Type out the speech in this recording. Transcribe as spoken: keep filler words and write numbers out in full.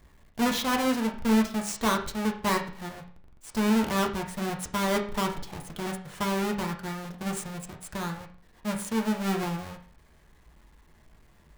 In the shadows of the field he stopped to look back at her, standing out like some inspired prophetess against the fiery background of the sunset sky and silver rainbow.